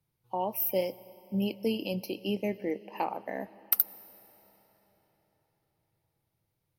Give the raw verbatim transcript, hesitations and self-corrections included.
All fit neatly into either group, however.